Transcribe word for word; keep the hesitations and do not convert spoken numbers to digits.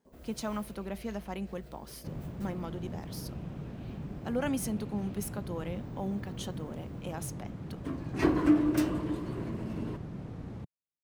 che c'è una fotografia da fare in quel posto, ma in modo diverso. Allora mi sento come un pescatore o un cacciatore e aspetto.